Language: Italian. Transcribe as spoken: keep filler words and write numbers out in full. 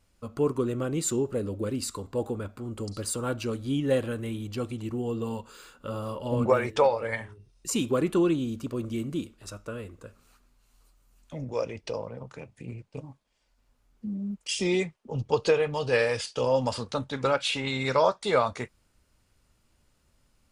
porgo le mani sopra e lo guarisco, un po' come appunto un personaggio healer nei giochi di ruolo uh, o un guaritore. Nei... Sì, guaritori tipo in D and D, esattamente. Un guaritore, ho capito. Mm, sì, un potere modesto, ma soltanto i bracci rotti o anche